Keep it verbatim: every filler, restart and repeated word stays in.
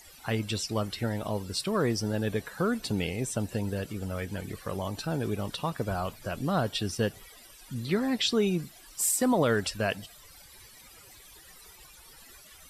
I just loved hearing all of the stories. And then it occurred to me, something that even though I've known you for a long time that we don't talk about that much, is that you're actually similar to that.